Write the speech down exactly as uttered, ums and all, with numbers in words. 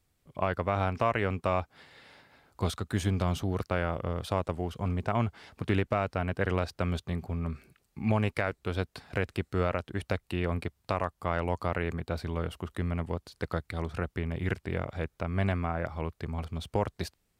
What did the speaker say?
aika vähän tarjontaa, koska kysyntä on suurta ja saatavuus on mitä on, mutta ylipäätään, että erilaiset tämmöiset niin kuin monikäyttöiset retkipyörät yhtäkkiä onkin tarakkaa ja lokaria, mitä silloin joskus kymmenen vuotta sitten kaikki halusi repiä ne irti ja heittää menemään ja haluttiin mahdollisimman sporttista